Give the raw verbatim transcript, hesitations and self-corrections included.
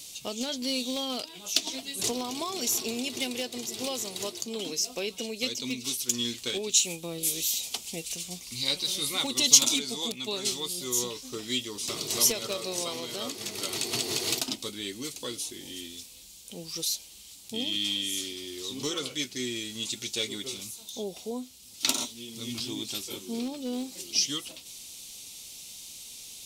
Однажды игла поломалась, и мне прям рядом с глазом воткнулась. Поэтому я поэтому теперь быстро не летайте. Очень боюсь этого. Я это все знаю, хоть очки покупаю. На производстве видел сам. Всякое бывало, да? Разные, да? И по две иглы в пальцы, и... Ужас. И лбы разбиты нити притягивателем. Ого. Потому что вот так вот. Ну да. Шьют.